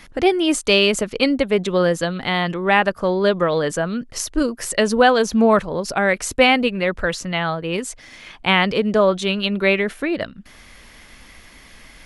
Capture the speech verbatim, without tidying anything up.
But in these days of individualism and radical liberalism, spooks, as well as mortals, are expanding their personalities and indulging in greater freedom.